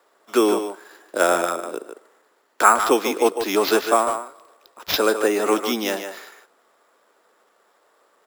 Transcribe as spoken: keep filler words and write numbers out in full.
jdu tátovi od Josefa a celé té rodině